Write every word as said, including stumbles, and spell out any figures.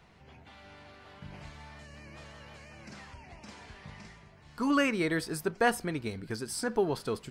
Ghouladiators is the best minigame because it's simple while still